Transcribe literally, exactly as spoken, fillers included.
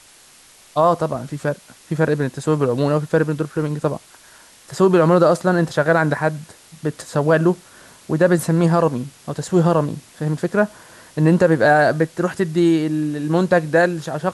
اه طبعا في فرق، في فرق بين التسويق بالعموله وفي فرق بين الدروب شيبنج طبعا. التسويق بالعموله ده اصلا انت شغال عند حد بتسوق له، وده بنسميه هرمي او تسويق هرمي، فاهم الفكره؟ ان انت بيبقى بتروح تدي المنتج ده لشخص